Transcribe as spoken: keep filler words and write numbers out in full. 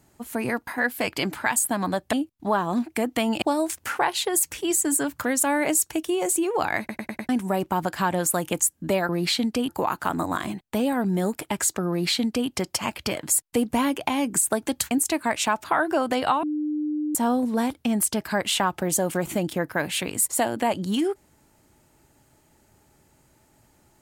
For your perfect impress them on the thing. Well, good thing twelve precious pieces of Critters are as picky as you are. Find ripe avocados like it's their expiration date guac on the line. They are milk expiration date detectives. They bag eggs like the Instacart shop Hargo they are. So let Instacart shoppers overthink your groceries so that you